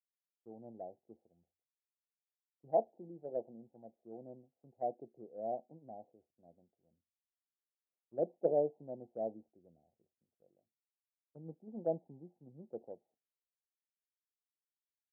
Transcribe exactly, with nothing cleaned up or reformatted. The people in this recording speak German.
Zonen leicht geschrumpft. Die Hauptzulieferer von Informationen sind heute P R- und Nachrichtenagenturen. Letztere sind eine sehr wichtige Nachrichtenquelle. Und mit diesem ganzen Wissen im Hinterkopf